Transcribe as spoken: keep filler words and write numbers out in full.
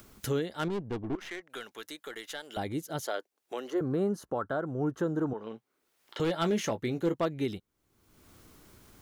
थंय आमी दगडूशेठ गणपती कडेच्यान लागींच आसात, म्हणजे मेन स्पॉटार मुळचंद्र म्हणून. थंय आमी शॉपिंग करपाक गेलीं.